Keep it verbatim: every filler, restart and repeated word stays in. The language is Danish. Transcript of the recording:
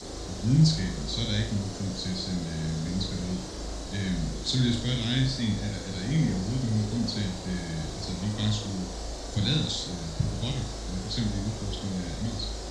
videnskaben, så er der ikke nogen grund til at sende øh, mennesker ud. Øh, så vil jeg spørge dig, Sten, er der, er der egentlig overhovedet nogen grund til, at øh, altså, vi bare skulle forlade os øh, på robotter, for eksempel i udforskningen af Mars?